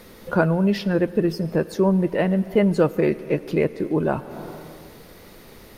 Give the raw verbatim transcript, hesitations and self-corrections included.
kanonischen Repräsentation mit einem Tensorfeld, erklärte Ulla.